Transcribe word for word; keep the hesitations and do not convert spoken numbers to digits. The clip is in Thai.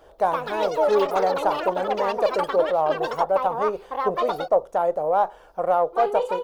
การให้คือแมลงสาบตรงนั้นแม้จะเป็นตัวปลอมนะครับแล้วทำให้คุณผู้หญิงตกใจแต่ว่าเราก็จะไป